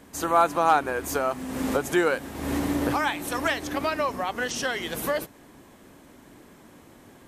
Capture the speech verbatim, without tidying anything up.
Masterminds behind it, so let's do it. All right, so Rich, come on over. I'm going to show you. The first